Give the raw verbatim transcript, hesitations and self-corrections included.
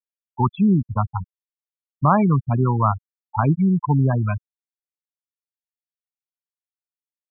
ご注意ください。前の車両は大変混み合います。